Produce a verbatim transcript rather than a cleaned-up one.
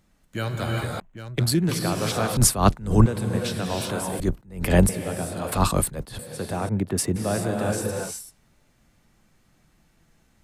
Im Süden des Gazastreifens warten hunderte Menschen darauf, dass Ägypten den Grenzübergang Rafah öffnet. Seit Tagen gibt es Hinweise, dass